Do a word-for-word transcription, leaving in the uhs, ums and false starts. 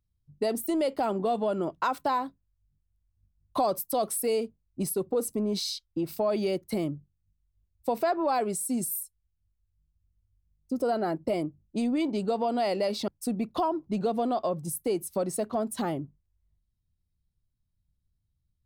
dem still make am governor after court tok say e suppose finish a four-year term. For February sixth, two thousand ten, e win di governor election to become di governor of di state for di second time.